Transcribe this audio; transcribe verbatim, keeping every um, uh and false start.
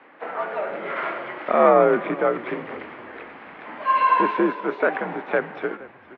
Okie dokie. This is the second attempt to